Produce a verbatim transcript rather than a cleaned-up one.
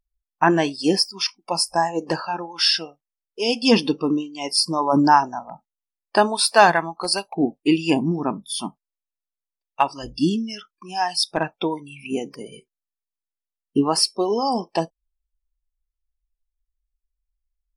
Она естушку поставит да хорошую и одежду поменять снова наново тому старому казаку Илье Муромцу. А Владимир князь про то не ведает. И воспылал так